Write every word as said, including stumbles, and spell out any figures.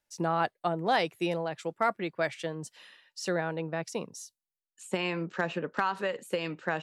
It's not unlike the intellectual property questions surrounding vaccines. Same pressure to profit, same pressure